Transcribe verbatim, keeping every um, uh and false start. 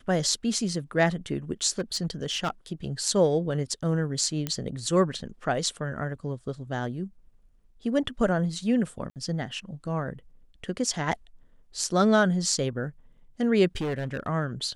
by a species of gratitude which slips into the shopkeeping soul when its owner receives an exorbitant price for an article of little value. He went to put on his uniform as a National Guard, took his hat, slung on his saber, and reappeared under arms.